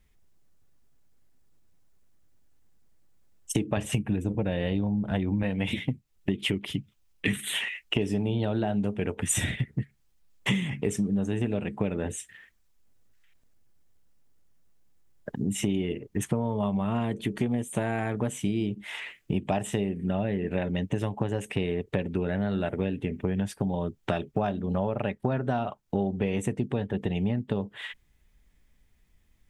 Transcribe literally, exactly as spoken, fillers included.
Sí, parce, incluso por ahí hay un, hay un meme de Chucky, que es un niño hablando, pero pues es, no sé si lo recuerdas. Sí, es como mamá, Chucky me está algo así. Y parce, no, y realmente son cosas que perduran a lo largo del tiempo y uno es como tal cual, uno recuerda o ve ese tipo de entretenimiento